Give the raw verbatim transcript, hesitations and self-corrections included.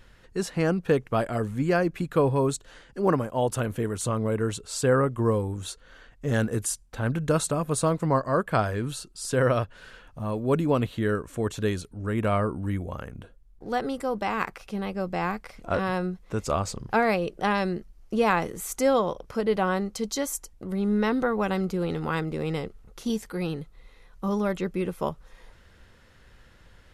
is handpicked by our V I P co-host and one of my all-time favorite songwriters, Sarah Groves. And it's time to dust off a song from our archives. Sarah, uh, what do you want to hear for today's Radar Rewind? Let me go back. Can I go back? Uh, um, that's awesome. All right. Um, yeah, still put it on to just remember what I'm doing and why I'm doing it. Keith Green, Oh Lord, You're Beautiful.